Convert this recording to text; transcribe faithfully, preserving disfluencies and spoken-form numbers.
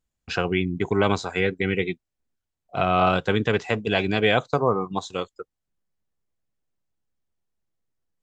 مشاغبين، دي كلها مسرحيات جميله جدا. آه طب انت بتحب الاجنبي اكتر ولا المصري اكتر؟